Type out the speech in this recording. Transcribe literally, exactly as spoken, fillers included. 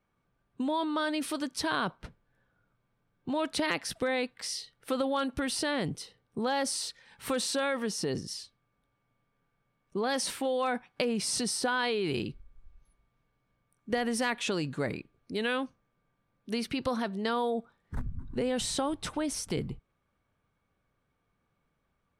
More money for the top. More tax breaks for the one percent. Less for services. Less for a society that is actually great, you know? These people have no... They are so twisted.